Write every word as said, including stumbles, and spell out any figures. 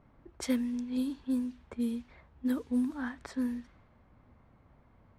Cem nih hin ti na um ahcun.